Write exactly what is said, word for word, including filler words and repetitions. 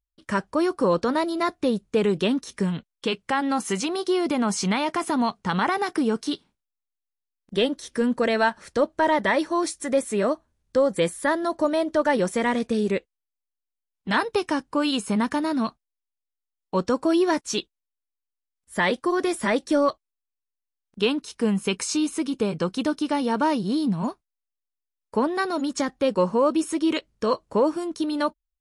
かっこよく大人になっていってる元気くん。血管の筋右腕のしなやかさもたまらなく良き。元気くんこれは太っ腹大放出ですよ、と絶賛のコメントが寄せられている。なんてかっこいい背中なの。男いわち。最高で最強。元気くんセクシーすぎてドキドキがやばいいいの？こんなの見ちゃってご褒美すぎる、と興奮気味の